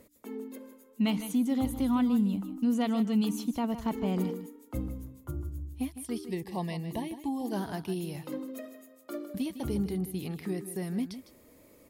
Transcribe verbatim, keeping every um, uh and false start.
Merci de rester en ligne. Nous allons donner suite à votre appel. Herzlich willkommen bei Bura A G. Wir verbinden Sie in Kürze mit